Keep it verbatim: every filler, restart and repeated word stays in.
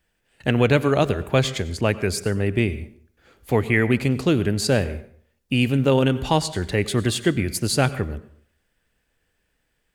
and whatever other questions like this there may be. For here we conclude and say, even though an impostor takes or distributes the sacrament,